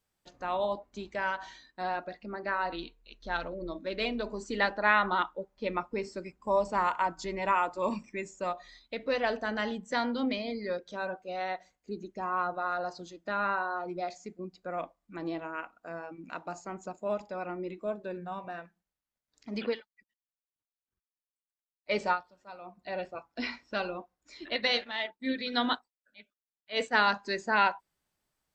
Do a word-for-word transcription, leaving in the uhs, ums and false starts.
ottica, eh, perché magari è chiaro, uno vedendo così la trama, ok, ma questo che cosa ha generato questo? E poi in realtà analizzando meglio è chiaro che criticava la società a diversi punti, però in maniera ehm, abbastanza forte. Ora non mi ricordo il nome di quello. Esatto, Salò, era esatto, Salò. E beh, ma è più rinomato. Esatto, esatto.